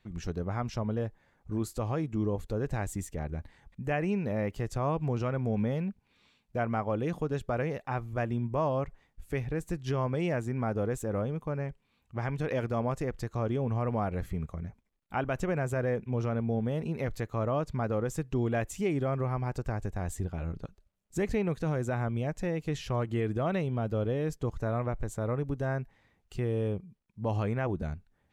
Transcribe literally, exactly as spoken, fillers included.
شده و هم شامل روستاهای دورافتاده تأسیس کردند. در این کتاب موژان مومن در مقاله خودش برای اولین بار فهرست جامعی از این مدارس ارائه میکنه و همینطور اقدامات ابتکاری اونها رو معرفی میکنه. البته به نظر موژان مومن این ابتکارات مدارس دولتی ایران رو هم حتی تحت تاثیر قرار داد. ذکر این نکته های اهمیته که شاگردان این مدارس دختران و پسرانی بودند که باهایی نبودند